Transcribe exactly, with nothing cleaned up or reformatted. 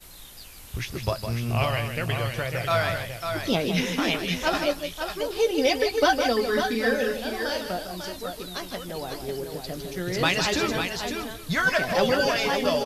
Push the button. All right, there we go. Try that. All right, all right. Yeah, yeah. I'm hitting every button over here. I have no idea what the temperature is. It's minus two. Minus two. You're in a cold way.